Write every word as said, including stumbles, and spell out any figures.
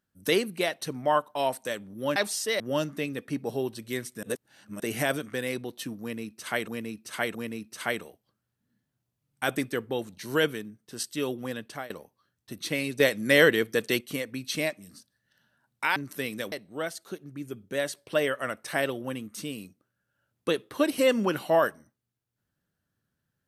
They've got to mark off that one. I've said one thing that people hold against them. They haven't been able to win a title, win a title, win a title. I think they're both driven to still win a title, to change that narrative that they can't be champions. I think that Russ couldn't be the best player on a title-winning team, but put him with Harden.